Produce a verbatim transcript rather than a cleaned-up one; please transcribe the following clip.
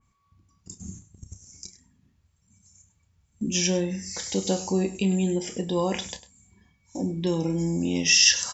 джой кто такой эминов эдуард дорнишх